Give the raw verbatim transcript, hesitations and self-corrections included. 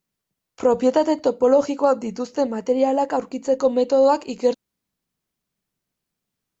Propietate topologikoak dituzten materialak aurkitzeko metodoak ikertu dituzte.